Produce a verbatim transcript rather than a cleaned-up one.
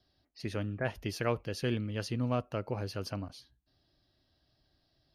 Siis on tähtis raudteesõlm ja sinu vaata kohe sealsamas.